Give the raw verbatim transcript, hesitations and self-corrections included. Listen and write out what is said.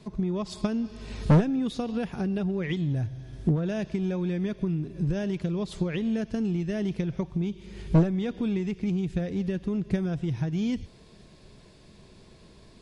الحكم وصفا لم يصرح أنه علة، ولكن لو لم يكن ذلك الوصف علة لذلك الحكم لم يكن لذكره فائدة، كما في حديث